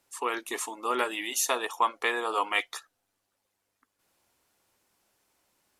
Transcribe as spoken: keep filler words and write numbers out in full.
Fue el que fundó la divisa de Juan Pedro Domecq.